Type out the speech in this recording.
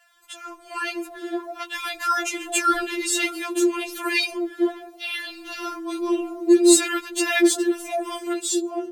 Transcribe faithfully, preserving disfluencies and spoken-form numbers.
Two points. I now encourage you to turn to Ezekiel twenty-three, and uh, we will consider the text in a few moments.